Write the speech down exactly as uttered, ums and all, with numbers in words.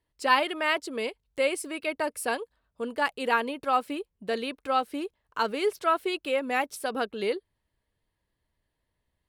चारि मैचमे तेइस विकेटक सङ्ग हुनका ईरानी ट्रॉफी, दलीप ट्रॉफी आ विल्स ट्रॉफी के मैचसभक लेल।